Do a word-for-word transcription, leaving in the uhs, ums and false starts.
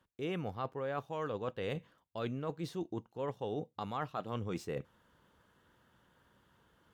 এই মহাপ্ৰয়াসৰ লগতে অন্য কিছু উৎকৰ্ষও আমাৰ সাধন হৈছে